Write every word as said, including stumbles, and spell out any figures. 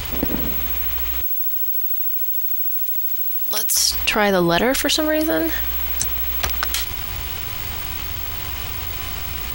Let's try the letter for some reason.